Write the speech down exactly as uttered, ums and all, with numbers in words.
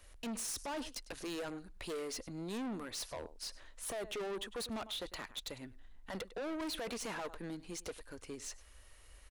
In spite of the young peer's numerous faults, Sir George was much attached to him, and always ready to help him in his difficulties.